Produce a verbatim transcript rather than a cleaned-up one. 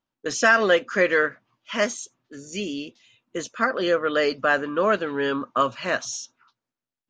The satellite crater Hess Z is partly overlaid by the northern rim of Hess.